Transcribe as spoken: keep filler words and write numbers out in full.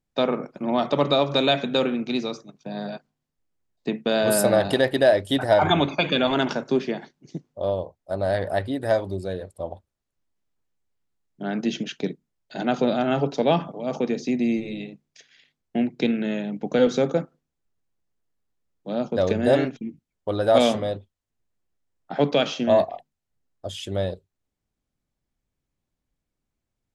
اختار ان هو يعتبر ده افضل لاعب في الدوري الانجليزي اصلا، بص انا فتبقى كده كده اكيد حاجه هاخده. مضحكه لو انا ما خدتوش يعني. اه انا اكيد هاخده زيك طبعا. ما عنديش مشكله. هناخد انا هاخد صلاح، واخد يا سيدي ممكن آه، بوكايو ساكا، واخد ده كمان قدام في. ولا ده على اه، الشمال؟ احطه على الشمال. اه على الشمال.